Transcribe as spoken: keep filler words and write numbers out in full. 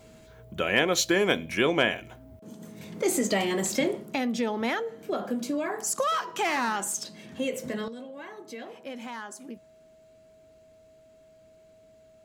Diana Stinn and Jill Mann. This is Diana Stinn. And Jill Mann. Welcome to our Squawkcast. Hey, it's been a little while, Jill. It has. We've